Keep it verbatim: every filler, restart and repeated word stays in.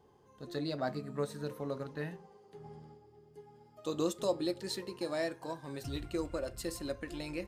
तो चलिए बाकी की प्रोसीजर फॉलो करते हैं। तो दोस्तों अब इलेक्ट्रिसिटी के वायर को हम इस लीड के ऊपर अच्छे से लपेट लेंगे।